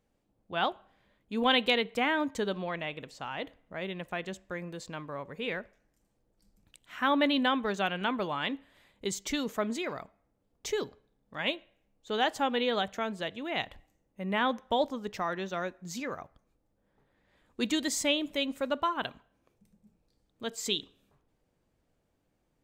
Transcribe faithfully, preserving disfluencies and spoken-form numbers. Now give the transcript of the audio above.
Well, you want to get it down to the more negative side, right? And if I just bring this number over here, how many numbers on a number line is two from zero? Two, right? So that's how many electrons that you add. And now both of the charges are zero. We do the same thing for the bottom. Let's see.